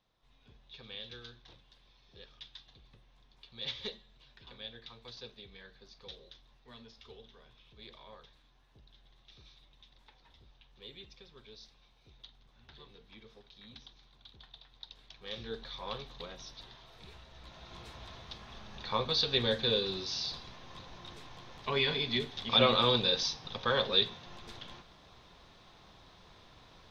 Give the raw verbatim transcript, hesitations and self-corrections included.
Commander, yeah, Command, the Commander Conquest of the Americas gold. We're on this gold rush. We are. Maybe it's because we're just getting the beautiful keys. Commander Conquest. Conquest of the Americas. Oh yeah, you do. You I don't own this, apparently.